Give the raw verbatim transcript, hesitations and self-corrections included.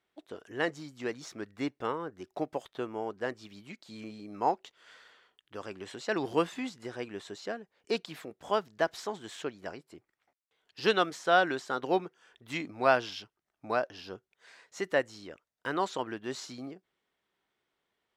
L'individualisme dépeint des comportements d'individus qui manquent de règles sociales ou refusent des règles sociales et qui font preuve d'absence de solidarité. Je nomme ça le syndrome du moi-je, moi-je, c'est-à-dire un ensemble de signes